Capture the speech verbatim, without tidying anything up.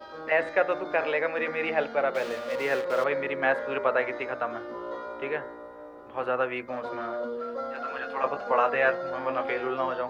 Maths का तो तू कर लेगा, मेरी मेरी हेल्प करा पहले, मेरी हेल्प करा भाई। मेरी मैथ्स तुझे पता है कितनी ख़त्म है, ठीक है? बहुत ज़्यादा वीक हूँ उसमें, या तो मुझे थोड़ा बहुत पढ़ा दे यार, मैं वरना फेल ना हो जाऊँ।